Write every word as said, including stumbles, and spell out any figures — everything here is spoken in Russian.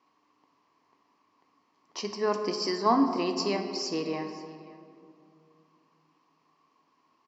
четвертый сезон третья серия